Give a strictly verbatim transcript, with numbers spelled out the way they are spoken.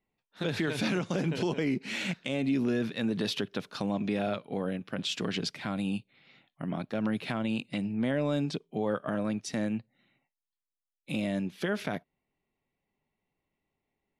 if you're a federal employee and you live in the District of Columbia or in Prince George's County or Montgomery County in Maryland or Arlington and Fairfax